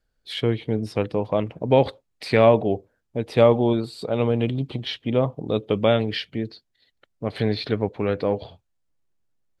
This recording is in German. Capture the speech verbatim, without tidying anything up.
schaue ich mir das halt auch an. Aber auch Thiago. Weil Thiago ist einer meiner Lieblingsspieler und hat bei Bayern gespielt. Da finde ich Liverpool halt auch.